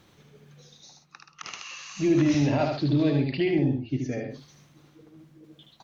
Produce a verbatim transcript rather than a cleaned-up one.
You didn't have to do any cleaning, he said.